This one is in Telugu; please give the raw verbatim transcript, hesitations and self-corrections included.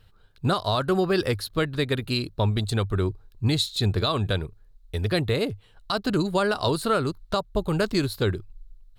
నా ఆటోమొబైల్ ఎక్స్పర్ట్ దగ్గరికి పంపించినప్పుడు నిశ్చింతగా ఉంటాను, ఎందుకంటే అతడు వాళ్ళ అవసరాలు తప్పకుండా తీరుస్తాడు.